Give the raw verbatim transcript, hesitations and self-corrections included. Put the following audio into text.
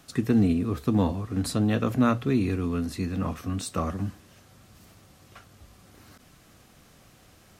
Gyda ni wrth y môr yn syniad ofnadwy i rywun sydd yn offro'n storm.